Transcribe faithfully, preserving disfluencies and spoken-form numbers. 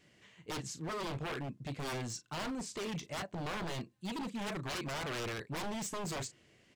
It's really important because on the stage at the moment, even if you have a great moderator, when these things are